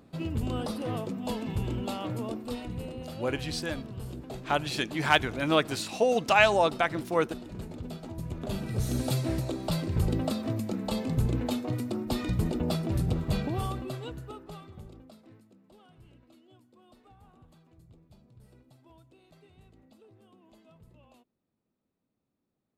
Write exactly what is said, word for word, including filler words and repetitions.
What did you send? How did you send? You had to have. And they're like this whole dialogue back and forth.